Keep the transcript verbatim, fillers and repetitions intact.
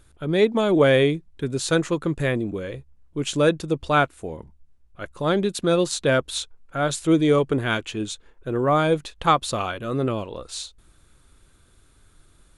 I made my way to the central companionway, which led to the platform. I climbed its metal steps, passed through the open hatches, and arrived topside on the Nautilus.